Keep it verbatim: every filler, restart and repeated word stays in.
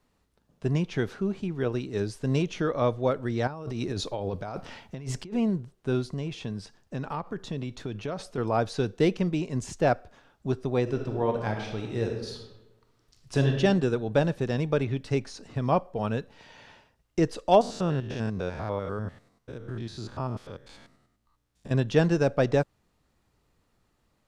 the nature of who he really is, the nature of what reality is all about, and he's giving those nations an opportunity to adjust their lives so that they can be in step with the way that the world actually is. It's an agenda that will benefit anybody who takes him up on it. It's also an agenda, however, that produces conflict. An agenda that by definition